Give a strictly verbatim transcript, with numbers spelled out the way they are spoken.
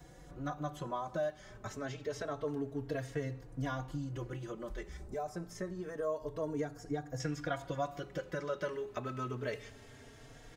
Na, na co máte a snažíte se na tom luku trefit nějaký dobrý hodnoty. Dělal jsem celý video o tom, jak, jak Essence craftovat tenhle ten luk, aby byl dobrý.